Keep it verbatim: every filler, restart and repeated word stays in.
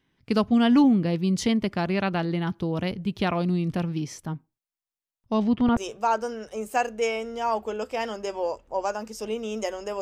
che dopo una lunga e vincente carriera da allenatore dichiarò in un'intervista: ho avuto una... Sì, vado in Sardegna o quello che è, non devo, o vado anche solo in India, non devo